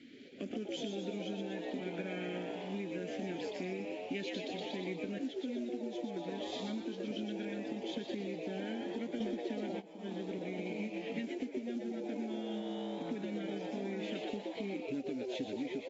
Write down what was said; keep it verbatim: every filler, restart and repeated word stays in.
Oprócz drużyny, która gra w lidze seniorskiej, jeszcze trzeciej lidze, no i szkolimy również młodzież. Mamy też drużynę grającą w trzeciej lidze, która też by chciała awansować do drugiej ligi, więc te pieniądze na pewno pójdą na rozwój siatkówki. Natomiast siedemdziesiąt